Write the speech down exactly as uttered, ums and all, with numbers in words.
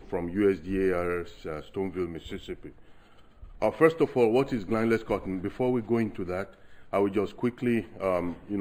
from U S D A R S uh, Stoneville, Mississippi. Uh, first of all, what is glantless cotton? Before we go into that, I will just quickly, um, you know,